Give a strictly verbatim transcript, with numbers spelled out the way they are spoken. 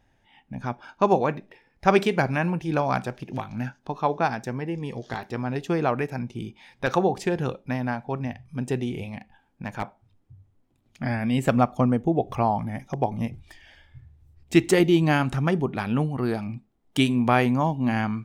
นะครับเขาบอกว่าถ้าไปคิดแบบนั้นบางทีเราอาจจะผิดหวังนะเพราะเขาก็อาจจะไม่ได้มีโอกาสจะมาได้ช่วยเราได้ทันทีแต่เขาบอกเชื่อเถอะในอนาคตเนี่ยมันจะดีเองอะนะครับอ่านี้สำหรับคนเป็นผู้ปกครองนะเขาบอกงี้จิตใจดีงามทำให้บุตรหลานรุ่งเรืองกิ่งใบงอกงาม